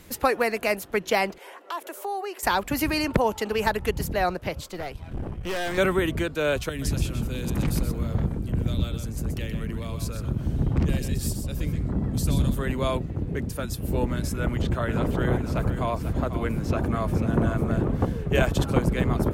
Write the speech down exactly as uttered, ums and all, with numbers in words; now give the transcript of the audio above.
Point win against Bridgend. After four weeks out, was it really important that we had a good display on the pitch today? Yeah, we had a really good uh, training session on Thursday, so um, you know, that led us into the game really well. So yeah, it's, it's, I think we started off really well, big defensive performance, and then we just carried that through in the second half. Had the win in the second half, and then um, uh, yeah, just closed the game out.